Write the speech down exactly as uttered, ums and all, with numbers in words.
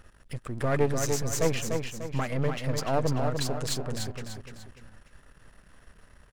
If regarded as a sensation, my image has all the marks of the supernatural.